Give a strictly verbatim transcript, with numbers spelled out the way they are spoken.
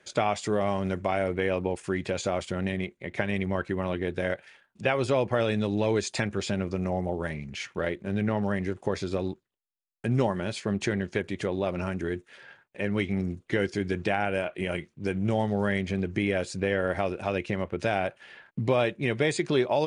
testosterone, they're bioavailable, free testosterone, any kind of any mark you want to look at there. That was all probably in the lowest ten percent of the normal range, right? And the normal range, of course, is a, enormous, from two hundred fifty to eleven hundred. And we can go through the data, you know, like the normal range and the B S there, how how they came up with that. But, you know, basically all